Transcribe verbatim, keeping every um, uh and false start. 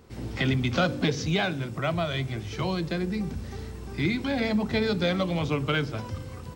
El invitado especial del programa de En el Show de Charitín. Y pues, hemos querido tenerlo como sorpresa.